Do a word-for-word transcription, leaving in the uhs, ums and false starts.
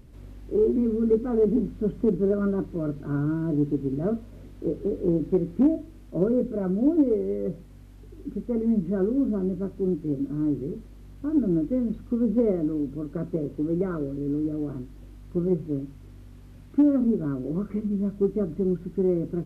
Et ne voulait pas le dire sortir devant la porte. Ah, j'étais dit là. Et, et, et perché? Oh, e per amore, che te ne gelosa, ne fa contento. Ah, vedi? Ah, non te ne scuselo, porca te, come diavolo, lo Iawan, come sei? Poi arrivavo, oh, che mi ha accogliato, siamo tutte